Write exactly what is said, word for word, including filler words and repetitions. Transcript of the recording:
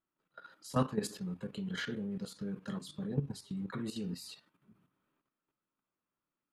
Соответственно, таким решениям недостает транспарентности и инклюзивности.